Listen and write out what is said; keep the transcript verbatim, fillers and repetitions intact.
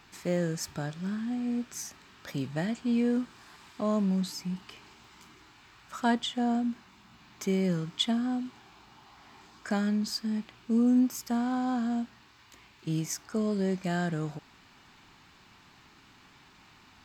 Fill spotlights, prix value or musique. Frau job, till job, concert und stop. Isko le garde-robe.